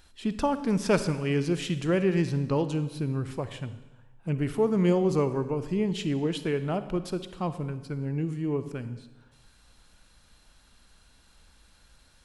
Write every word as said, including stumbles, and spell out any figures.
She talked incessantly as if she dreaded his indulgence in reflection, and before the meal was over, both he and she wished they had not put such confidence in their new view of things.